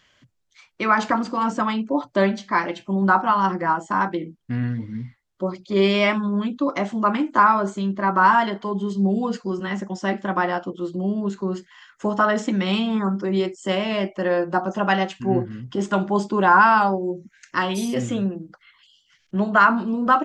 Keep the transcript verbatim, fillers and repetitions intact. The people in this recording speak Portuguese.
Eu acho que a musculação é importante, cara. Tipo, não dá pra largar, sabe? Uhum. Porque é muito, é fundamental, assim, trabalha todos os músculos, né? Você consegue trabalhar todos os músculos, fortalecimento e etcétera. Dá pra trabalhar, tipo, Uhum. questão postural. Aí, Sim. assim, não dá, não dá